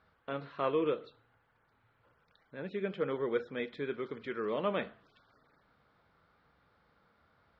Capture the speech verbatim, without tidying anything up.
and hallowed it. Then if you can turn over with me to the book of Deuteronomy.